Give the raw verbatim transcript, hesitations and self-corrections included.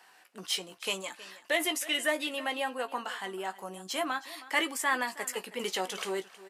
nchini Kenya. Mpenzi msikilizaji, ni imani yangu ya kwamba hali yako ni njema. Karibu sana katika kipindi cha watoto wetu